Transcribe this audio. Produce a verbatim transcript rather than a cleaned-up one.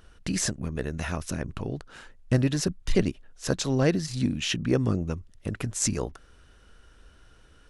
decent women in the house, I am told, and it is a pity such a light as you should be among them, and concealed."